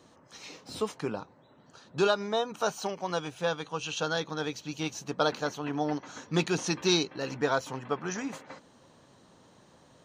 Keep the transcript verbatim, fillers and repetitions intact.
Sauf que là, de la même façon qu'on avait fait avec Rosh Hashanah et qu'on avait expliqué que c'était pas la création du monde, mais que c'était la libération du peuple juif,